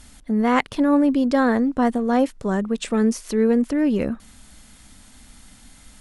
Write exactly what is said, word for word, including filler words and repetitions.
And that can only be done by the lifeblood which runs through and through you.